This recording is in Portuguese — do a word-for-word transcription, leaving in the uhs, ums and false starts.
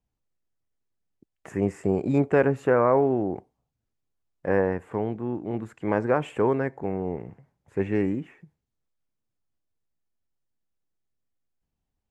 Sim, sim. E Interestelar o, é, foi um, do, um dos que mais gastou, né? Com C G I.